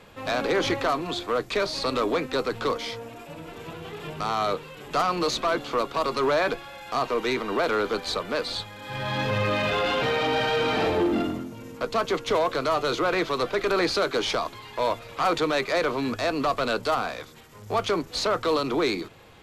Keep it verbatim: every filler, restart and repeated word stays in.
And here she comes for a kiss and a wink at the cush. Now, down the spout for a pot of the red. Arthur'll be even redder if it's a miss. A touch of chalk and Arthur's ready for the Piccadilly Circus shot, or how to make eight of them end up in a dive. Watch them circle and weave.